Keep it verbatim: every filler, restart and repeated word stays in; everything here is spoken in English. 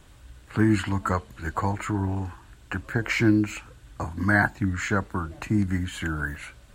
Please look up the cultural depictions of Matthew Shepard T V series.